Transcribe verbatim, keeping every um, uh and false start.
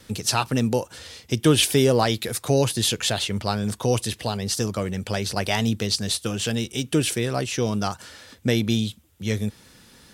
think it's happening, but it does feel like, of course, there's succession planning, of course, there's planning still going in place like any business does, and it, it does feel like, Sean, that maybe Jurgen